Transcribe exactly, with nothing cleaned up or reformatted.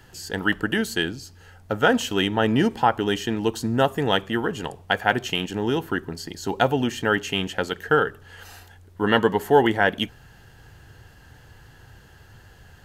and reproduces, eventually my new population looks nothing like the original. I've had a change in allele frequency, so evolutionary change has occurred. Remember before we had